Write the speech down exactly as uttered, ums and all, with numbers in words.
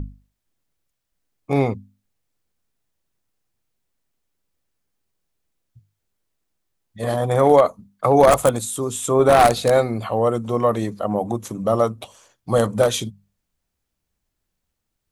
امم. يعني هو هو قفل السوق السوداء عشان حوار الدولار يبقى موجود في البلد وما يبدأش.